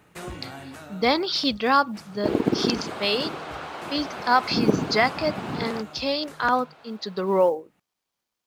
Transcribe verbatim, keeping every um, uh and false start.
Then he dropped the, his spade, picked up his jacket, and came out into the road.